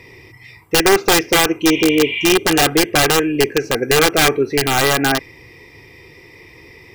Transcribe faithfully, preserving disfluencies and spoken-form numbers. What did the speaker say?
तो दोस्तों इस तरह की की पंजाबी पढ़ लिख सकते हो, तो तुसीं हाँ या ना